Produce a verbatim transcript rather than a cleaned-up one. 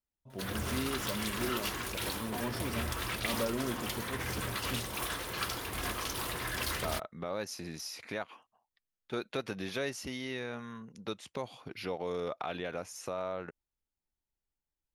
pour bouger, s'amuser, hein, ça n'a pas besoin de grand chose, hein. Un ballon et quelques potes, c'est parti. Bah, bah ouais, c'est c'est clair. Toi, toi, t'as déjà essayé euh, d'autres sports, genre euh, aller à la salle?